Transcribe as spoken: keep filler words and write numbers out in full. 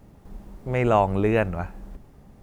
ไม่ลองเลื่อนวะ